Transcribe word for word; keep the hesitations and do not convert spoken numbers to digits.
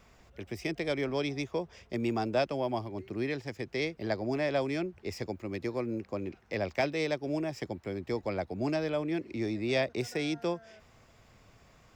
El presidente Gabriel Boric dijo, en mi mandato vamos a construir el C F T en la comuna de La Unión, eh, se comprometió con, con el, el alcalde de la comuna, se comprometió con la comuna de La Unión y hoy día ese hito